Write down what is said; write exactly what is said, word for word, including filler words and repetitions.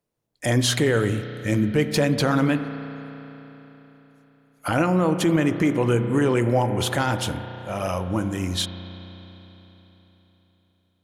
and scary. In the Big Ten tournament, I don't know too many people that really want Wisconsin uh, when these